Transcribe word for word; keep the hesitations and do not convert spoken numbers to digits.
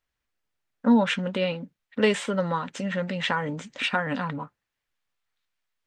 哦，什么电影？类似的吗？精神病杀人杀人案吗？